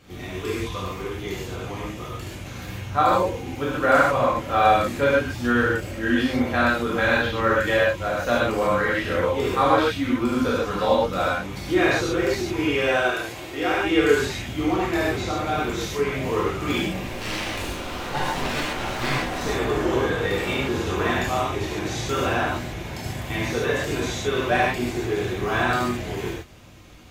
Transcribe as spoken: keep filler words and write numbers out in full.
And leaf bump, rotating instead of point bump. How, with the rack pump, uh, because you're you're using mechanical advantage in order to get that seven to one ratio, yeah. How much do you lose as a result of that? Yeah, so basically, uh, the idea is you want to have some kind of a spring or a creep. Say the water that enters the ramp pump is going to spill out, and so that's going to spill back into the ground